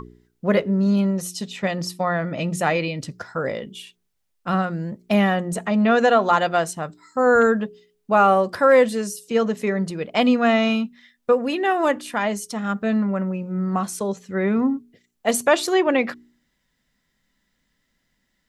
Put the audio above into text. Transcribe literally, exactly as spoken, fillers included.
what it means to transform anxiety into courage. Um, and I know that a lot of us have heard, well, courage is feel the fear and do it anyway. But we know what tries to happen when we muscle through, especially when it